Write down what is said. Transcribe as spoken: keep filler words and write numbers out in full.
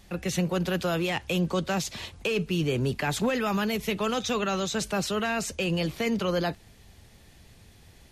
que se encuentre todavía en cotas epidémicas. Huelva amanece con ocho grados a estas horas en el centro de la